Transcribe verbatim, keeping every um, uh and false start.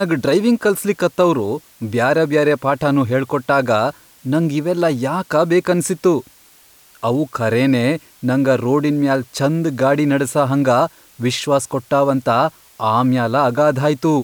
ನಂಗ್ ಡ್ರೈವಿಂಗ್ ಕಲ್ಸ್ಲಿಕತ್ತವ್ರು ಬ್ಯಾರೆ ಬ್ಯಾರೆ ಪಾಠನೂ ಹೇಳ್ಕೊಟ್ಟಾಗ ನಂಗ್ ಇವೆಲ್ಲಾ ಯಾಕ ಬೇಕನ್ಸಿತ್ತು. ಅವು ಖರೇನೆ ನಂಗ ರೋಡಿನ್ ಮ್ಯಾಲ್ ಛಂದ್ ಗಾಡಿ ನಡಸಹಂಗ ವಿಶ್ವಾಸ್ ಕೊಟ್ಟಾವಂತ ಆಮ್ಯಾಲ ಅಗಾಧಾಯ್ತು.